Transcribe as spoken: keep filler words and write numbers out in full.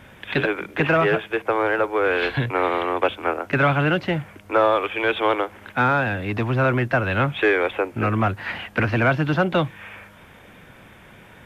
¿Qué, tra ¿qué trabajas? Si es de esta manera, pues no, no pasa nada. ¿Qué trabajas de noche? No, los fines de semana. Ah, y te fuiste a dormir tarde, ¿no? Sí, bastante. Normal. ¿Pero celebraste tu santo?